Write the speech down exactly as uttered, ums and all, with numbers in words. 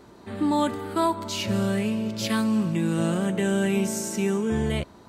Một góc trời trăng nửa đời siêu lệ.